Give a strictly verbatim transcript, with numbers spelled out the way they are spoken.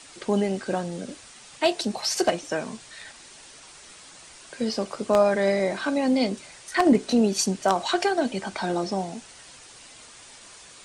도는 그런 하이킹 코스가 있어요. 그래서 그거를 하면은 산 느낌이 진짜 확연하게 다 달라서